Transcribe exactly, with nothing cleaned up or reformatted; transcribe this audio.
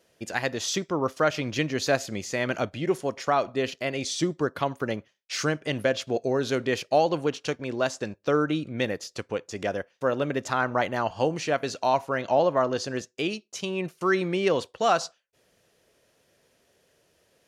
I had this super refreshing ginger sesame salmon, a beautiful trout dish, and a super comforting shrimp and vegetable orzo dish, all of which took me less than thirty minutes to put together. For a limited time right now, Home Chef is offering all of our listeners eighteen free meals plus